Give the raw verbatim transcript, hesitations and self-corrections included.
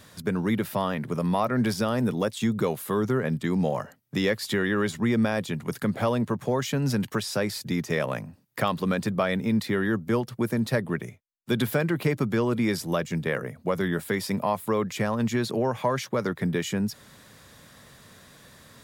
has been redefined with a modern design that lets you go further and do more. The exterior is reimagined with compelling proportions and precise detailing, complemented by an interior built with integrity. The Defender capability is legendary, whether you're facing off-road challenges or harsh weather conditions.